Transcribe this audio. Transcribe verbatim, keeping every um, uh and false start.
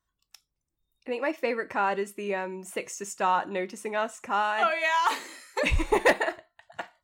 I think my favorite card is the um six to start noticing us card. Oh, yeah.